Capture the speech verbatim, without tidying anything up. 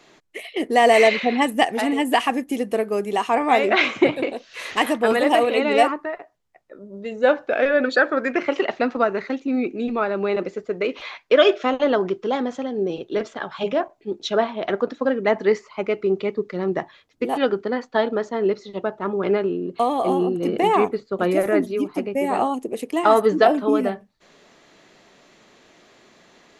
لا لا لا، مش هنهزق مش أي- هنهزق حبيبتي للدرجه دي، لا حرام ايوه. عليك. عايزه ابوظ عماله لها اول عيد اتخيلها هي ميلاد. حتى. بالظبط، ايوه، انا مش عارفه ودي دخلت الافلام في بعض، دخلت نيمو على موانا. بس تصدقي، ايه رايك فعلا لو جبت لها مثلا لبسه او حاجه شبه، انا كنت فاكره اجيب لها دريس حاجه بينكات والكلام ده، تفتكري لا، لو جبت لها ستايل مثلا لبس شبه بتاع موانا، ال- اه اه اه، ال- بتتباع. الجيب الصغيره الكاستمز دي دي وحاجه بتتباع، كده؟ اه هتبقى شكلها اه حلو قوي بالظبط، هو فيها. ده.